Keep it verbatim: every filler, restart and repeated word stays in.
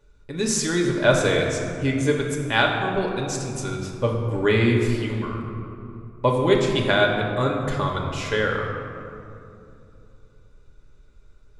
In this series of essays, he exhibits admirable instances of grave humor, of which he had an uncommon share.